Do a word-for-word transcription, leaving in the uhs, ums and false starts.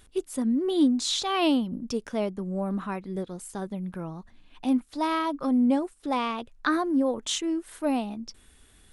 "It's a mean shame," declared the warm-hearted little Southern girl. "And flag or no flag, I'm your true friend."